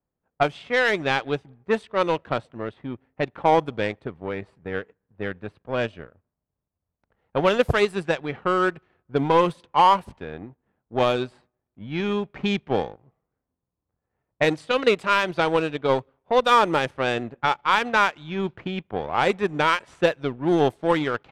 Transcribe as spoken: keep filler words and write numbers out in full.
of sharing that with disgruntled customers who had called the bank to voice their, their displeasure. And one of the phrases that we heard the most often was, "You people." And so many times I wanted to go, hold on, my friend, I, I'm not you people. I did not set the rule for your